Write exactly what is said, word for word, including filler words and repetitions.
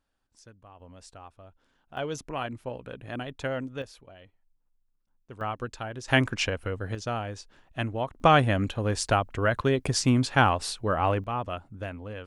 said Baba Mustafa. "I was blindfolded, and I turned this way." The robber tied his handkerchief over his eyes and walked by him till they stopped directly at Kasim's house, where Ali Baba then lived.